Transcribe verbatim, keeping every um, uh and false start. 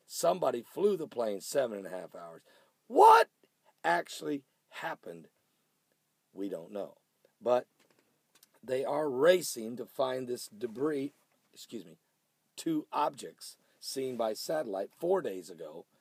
Somebody flew the plane seven and a half hours. What actually happened? We don't know. But they are racing to find this debris, excuse me, two objects seen by satellite four days ago